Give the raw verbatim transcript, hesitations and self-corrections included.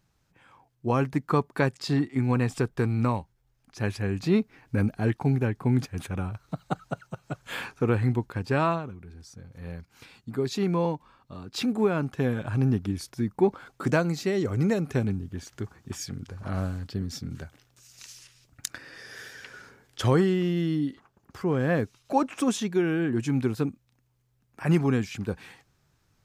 월드컵 같이 응원했었던 너 잘 살지? 난 알콩달콩 잘 살아. 서로 행복하자라고 그러셨어요. 예. 이것이 뭐 어, 친구한테 하는 얘기일 수도 있고 그 당시에 연인한테 하는 얘기일 수도 있습니다. 아, 재밌습니다. 저희 프로에 꽃 소식을 요즘 들어서 많이 보내주십니다.